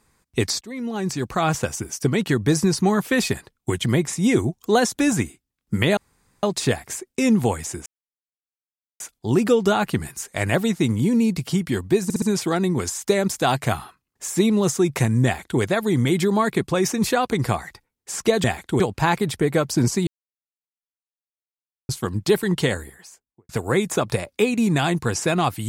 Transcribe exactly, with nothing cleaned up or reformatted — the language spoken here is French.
It streamlines your processes to make your business more efficient, which makes you less busy. Mail checks, invoices, legal documents, and everything you need to keep your business running with Stamps dot com. Seamlessly connect with every major marketplace and shopping cart. Schedule package pickups and see from different carriers with the rates up to eighty-nine percent off